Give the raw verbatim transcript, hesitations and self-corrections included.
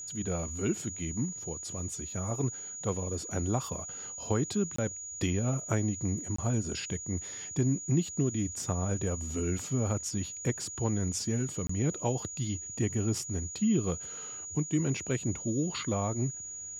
wieder Wölfe geben, vor zwanzig Jahren, da war das ein Lacher. Heute bleibt der einigen im Halse stecken. Denn nicht nur die Zahl der Wölfe hat sich exponentiell vermehrt, auch die der gerissenen Tiere. Und dementsprechend hoch schlagen